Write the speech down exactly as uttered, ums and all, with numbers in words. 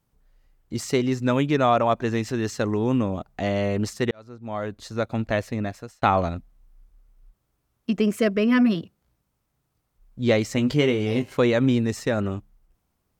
E se eles não ignoram a presença desse aluno, é, misteriosas mortes acontecem nessa sala. E tem que ser bem a Mi. E aí, sem querer, foi a Mi nesse ano.